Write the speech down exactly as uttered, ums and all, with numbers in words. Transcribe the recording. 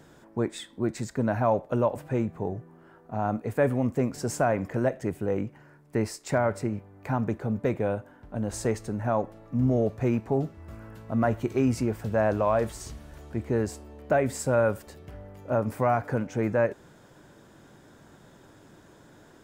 which, which is going to help a lot of people. Um, if everyone thinks the same collectively, this charity can become bigger and assist and help more people and make it easier for their lives, because they've served um, for our country. They,